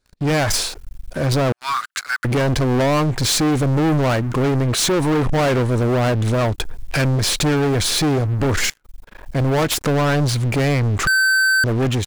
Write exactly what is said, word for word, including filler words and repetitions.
Yes, as I walked, I began to long to see the moonlight gleaming silvery white over the wide veldt and mysterious sea of bush, and watch the lines of game on the ridges